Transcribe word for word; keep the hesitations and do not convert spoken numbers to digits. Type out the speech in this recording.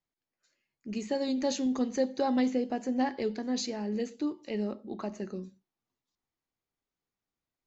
Giza duintasun kontzeptua maiz aipatzen da eutanasia aldeztu edo ukatzeko.